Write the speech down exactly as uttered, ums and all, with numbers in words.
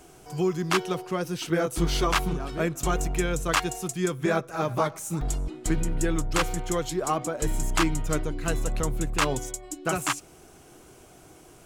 Wohl die Midlife-Crisis schwer zu schaffen. Ein zwanzigjähriger sagt jetzt zu dir, werd erwachsen. Bin im Yellow Dress wie Georgie, aber es ist Gegenteil. Der Kaiser Clown fliegt raus. Das ist